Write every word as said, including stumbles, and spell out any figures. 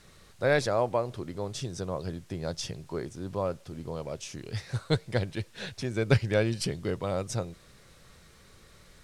大家想要帮土地公庆生的话，可以去订一下钱柜，只是不知道土地公要不要去、欸，感觉庆生都一定要去钱柜帮他唱。